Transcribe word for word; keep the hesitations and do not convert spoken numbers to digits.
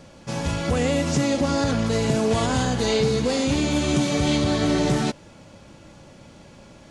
为喜欢你我的唯一